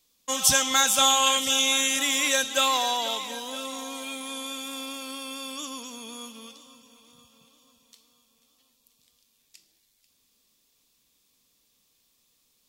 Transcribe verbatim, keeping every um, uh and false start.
چه مزامیری داوود